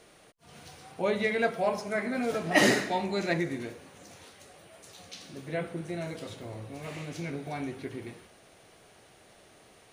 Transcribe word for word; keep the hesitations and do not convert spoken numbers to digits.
ওই যেগুলো ফলস রাখবেন ওটা ভালো করে কম করে রাখি দিবে, বিরাট খুলতে না কষ্ট হবে। তোমরা তো মেশিনে ঢুকমান দিচ্ছ ঠিকই।